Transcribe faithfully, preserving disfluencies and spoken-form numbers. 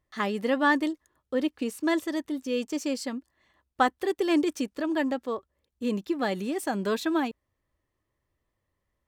ഹൈദരാബാദിൽ ഒരു ക്വിസ് മത്സരത്തിൽ ജയിച്ച ശേഷം പത്രത്തിൽ എൻറെ ചിത്രം കണ്ടപ്പോ എനിക്ക് വലിയ സന്തോഷമായി.